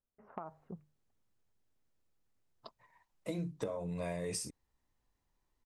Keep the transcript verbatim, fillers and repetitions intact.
fácil. Então, né, esse